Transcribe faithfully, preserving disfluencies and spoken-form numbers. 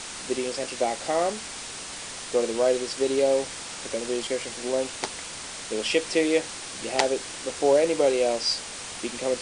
video center dot com. Go to the right of this video, click on the video description for the link. It will ship to you. You have it before anybody else. You can come